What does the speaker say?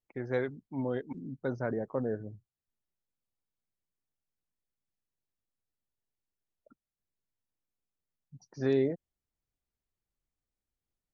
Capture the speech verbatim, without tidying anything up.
¿Qué se muy, pensaría con eso? Sí,